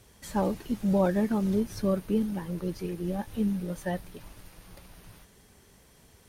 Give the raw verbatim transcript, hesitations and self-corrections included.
To the south it bordered on the Sorbian language area in Lusatia.